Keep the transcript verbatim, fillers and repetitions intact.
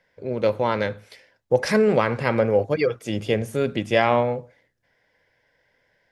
物的话呢，我看完他们，我会有几天是比较